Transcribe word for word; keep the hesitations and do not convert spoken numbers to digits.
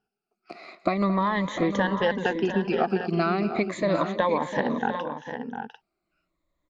Bei normalen Filtern werden dagegen die originalen Pixel auf Dauer verändert.